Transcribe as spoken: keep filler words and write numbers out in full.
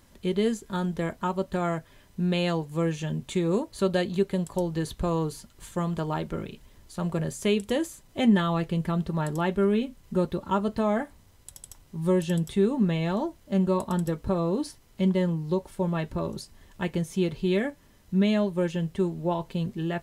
it is under avatar male version two, so that you can call this pose from the library. So I'm going to save this, and now I can come to my library, go to avatar version two male, and go under pose, and then look for my pose. I can see it here, male version two walking left